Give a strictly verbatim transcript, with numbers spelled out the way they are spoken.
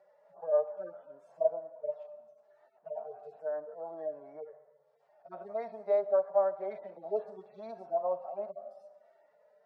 for our thirteen seven questions that was discerned earlier in the year. It was an amazing day for our congregation to listen to Jesus on those items.